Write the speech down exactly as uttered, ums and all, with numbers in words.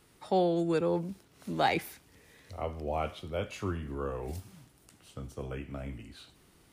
whole little life. I've watched that tree grow since the late nineties.